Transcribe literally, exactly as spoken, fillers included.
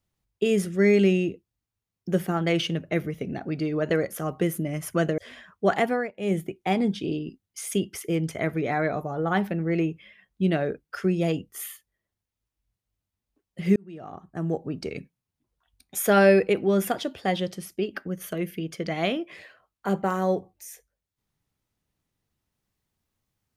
is really the foundation of everything that we do, whether it's our business, whether whatever it is, the energy seeps into every area of our life and really, you know, creates who we are and what we do. So it was such a pleasure to speak with Sophie today about